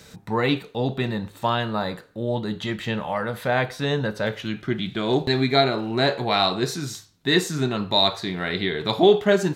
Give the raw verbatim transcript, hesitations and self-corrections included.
break open and find like old Egyptian artifacts in. That's actually pretty dope. Then we got a let, wow, this is, this is an unboxing right here. The whole present